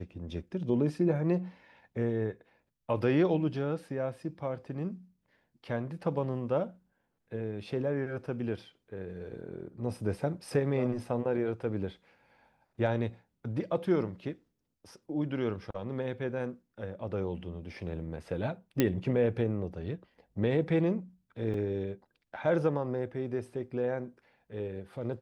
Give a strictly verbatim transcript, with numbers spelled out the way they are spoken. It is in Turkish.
çekinecektir. Dolayısıyla hani e, adayı olacağı siyasi partinin kendi tabanında e, şeyler yaratabilir. E, nasıl desem, sevmeyen Evet. insanlar yaratabilir. Yani di- atıyorum ki s- uyduruyorum şu anda, M H P'den e, aday olduğunu düşünelim mesela. Diyelim ki M H P'nin adayı. M H P'nin her zaman M H P'yi destekleyen e, fanatik